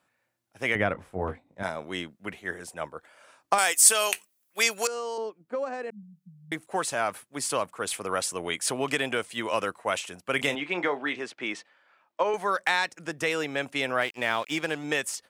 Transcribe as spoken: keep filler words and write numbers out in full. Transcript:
I think I got it before uh, we would hear his number. All right, so we will go ahead and we, of course, have we still have Chris for the rest of the week, so we'll get into a few other questions. But again, you can go read his piece over at the Daily Memphian right now, even amidst